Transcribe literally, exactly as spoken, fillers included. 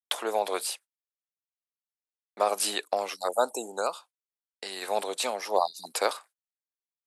le vendredi. Mardi, on joue à vingt et une heures et vendredi, on joue à vingt heures.